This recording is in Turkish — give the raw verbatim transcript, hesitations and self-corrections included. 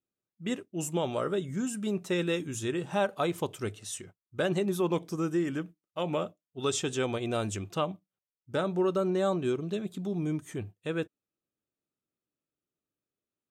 Bir uzman var ve yüz bin T L üzeri her ay fatura kesiyor. Ben henüz o noktada değilim ama ulaşacağıma inancım tam. Ben buradan ne anlıyorum? Demek ki bu mümkün. Evet.